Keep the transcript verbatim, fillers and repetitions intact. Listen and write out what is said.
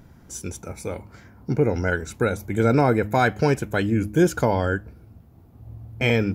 and stuff. So I'm gonna put on American Express because I know I get five points if I use this card and